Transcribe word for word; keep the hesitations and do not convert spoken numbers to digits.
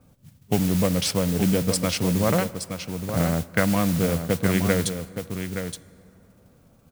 Помню баннер с вами, ребята с нашего двора, команда, в которой играют